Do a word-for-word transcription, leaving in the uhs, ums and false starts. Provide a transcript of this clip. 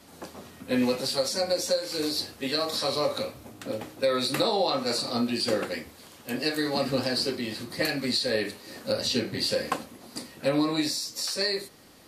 And what the Sfas Emes says is, Biyad Chazaka. Uh, there is no one that's undeserving. And everyone who has to be, who can be saved, uh, should be saved. And when we save